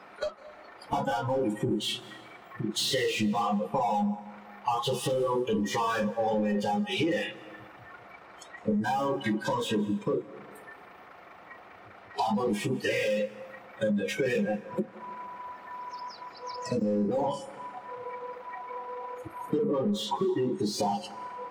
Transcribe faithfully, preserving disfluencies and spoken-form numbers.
At their holy foot, which station by the farm, had to furrow and drive all the way down to here. But now, because if we put our holy foot there and the trailer to the north, the roads quickly is that